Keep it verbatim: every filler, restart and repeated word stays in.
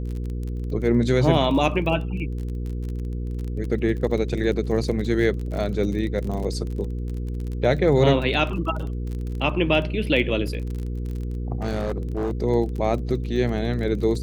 तो फिर मुझे वैसे हाँ, आपने बात की। अभी तो डेट का पता चल गया, तो थोड़ा सा मुझे भी अब, अ, जल्दी ही करना होगा सबको। क्या क्या हो हाँ रहा भाई, आपने बात आपने बात की उस लाइट वाले से? है? हाँ यार, वो तो बात तो की है मैंने, मेरे दोस्त